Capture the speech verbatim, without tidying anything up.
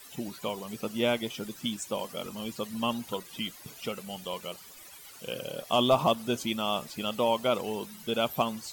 torsdagar. Man visste att Jäger körde tisdagar. Man visste att Mantorp typ körde måndagar. Eh, alla hade sina, sina dagar och det där fanns